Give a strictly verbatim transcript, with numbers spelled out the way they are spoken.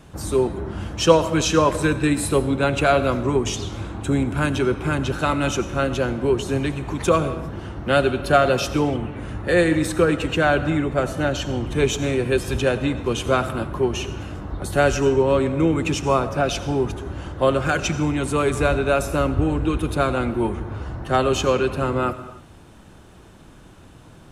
صبح شاخ به شاخ ضد ایستا بودن کردم رشد. تو این پنجه به پنجه خم نشد پنج انگشت. زندگی کوتاهه نده به تلش دوم. ای ریسکایی که کردی رو پس نشمور. تشنه حس جدید باش وقت نکش. از تجربه های نو بکش با آتش خورد. حالا هرچی دنیا زای زده دستم برد. دو تا تلنگر تلاش آره طمع